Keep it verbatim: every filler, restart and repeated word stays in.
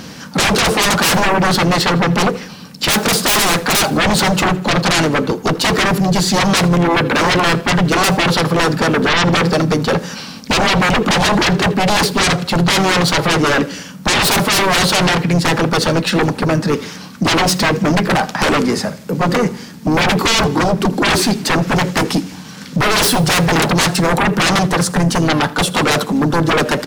రైతుల phone corona video సందేశాలు పంపాలి. క్షేత్రస్థాయిలో ఎక్కడ గోను సంచులకు కొరత రానివ్వద్దు. వచ్చే ఖరీఫ్ నుంచి సీఎంఆర్ మిల్లుల్లో డ్రైవర్ల ఏర్పాటు, జిల్లా పౌర సరఫరా అధికారులు జవాబుదారీతనం పెంచాలి. ఎంఓబీలు ప్రభుత్వంతో పీడీఎస్ ద్వారా చిరుధాన్యాలను సరఫరా చేయాలి. పౌర సరఫరా వ్యవసాయ మార్కెటింగ్ శాఖలపై సమీక్షలో ముఖ్యమంత్రి జగన్ స్టేట్మెంట్ ఇక్కడ హైలైట్ చేశారు. లేకపోతే మెడికో గొంతు కోసి చంపినట్టకి బీఎస్ విద్యార్థులు హతమార్చిన ఒకరు ప్రాణం తిరస్కరించిన నక్కస్తో రాజుకు గుంటూరు జిల్లా